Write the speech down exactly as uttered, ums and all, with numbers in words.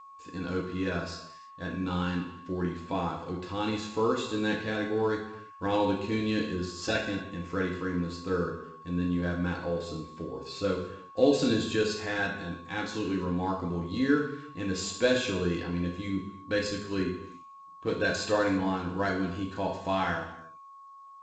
in O P S at nine forty-five. Ohtani's first in that category. Ronald Acuna is second, and Freddie Freeman is third. And then you have Matt Olson fourth. So Olson has just had an absolutely remarkable year, and especially, I mean, if you basically put that starting line right when he caught fire